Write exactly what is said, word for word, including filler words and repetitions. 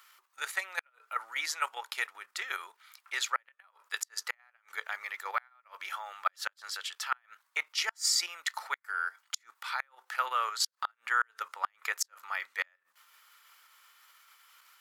the thing that a reasonable kid would do is write a note that says, Dad, I'm good, I'm going to go out, I'll be home by such and such a time. It just seemed quicker to pile pillows under the blankets of my bed